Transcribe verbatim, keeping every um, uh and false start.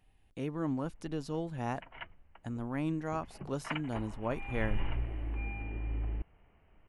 Abram lifted his old hat, and the raindrops glistened on his white hair.